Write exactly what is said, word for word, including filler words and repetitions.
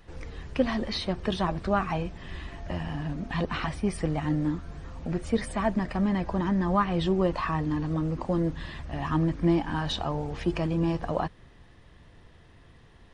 كل هالاشياء بترجع بتوعي هالاحاسيس اللي عنا، وبتصير تساعدنا كمان يكون عنا وعي جوة حالنا لما بنكون عم نتناقش او في كلمات او